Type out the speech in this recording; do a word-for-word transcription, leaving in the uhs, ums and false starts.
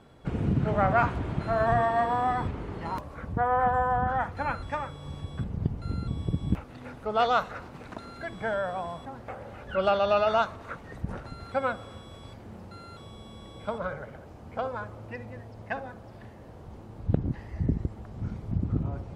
Go, go, go. Come on, come on. Go, Lala. Good girl. Come on. Go, la, la, la, la, la. Come on. Come on, come on. Get it, get it. Come on.